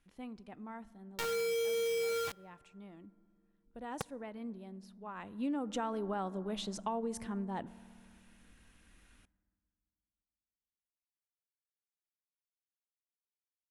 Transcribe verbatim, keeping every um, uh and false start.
thing to get Martha and the ladies out for the afternoon. But as for Red Indians, why, you know jolly well the wish has always come that